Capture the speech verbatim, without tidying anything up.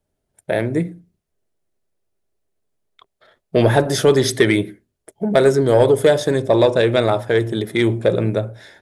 فاهمني؟ ومحدش راضي يشتريه. هما لازم يقعدوا فيه عشان يطلعوا تقريبا العفاريت اللي فيه والكلام ده.